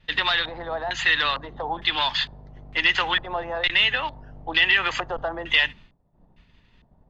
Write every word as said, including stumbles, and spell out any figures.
el tema de lo que es el balance de, lo, de estos últimos, en estos últimos días de enero, un enero que fue totalmente